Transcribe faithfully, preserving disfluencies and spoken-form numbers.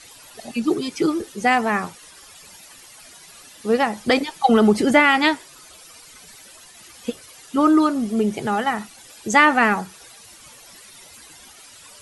Ví dụ như chữ ra vào. Với cả đây nhá, cùng là một chữ ra nhá. Thì luôn luôn mình sẽ nói là ra vào.